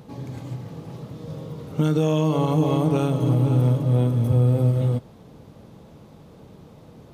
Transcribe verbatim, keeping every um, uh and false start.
ندارد.